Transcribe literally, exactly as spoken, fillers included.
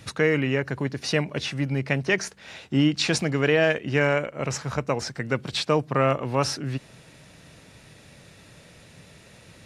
Пускаю ли я какой-то всем очевидный контекст. И, честно говоря, я расхохотался, когда прочитал про вас...